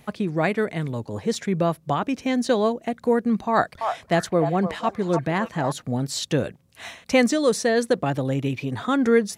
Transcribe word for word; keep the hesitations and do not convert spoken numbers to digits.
Hockey writer and local history buff Bobby Tanzillo at Gordon Park. That's where one popular bathhouse once stood. Tanzillo says that by the late eighteen hundreds,